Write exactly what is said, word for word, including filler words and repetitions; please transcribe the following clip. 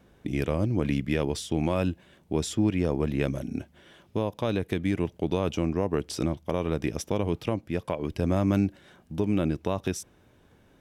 إيران وليبيا والصومال وسوريا واليمن. وقال كبير القضاة جون روبرتس أن القرار الذي أصدره ترامب يقع تماما ضمن نطاق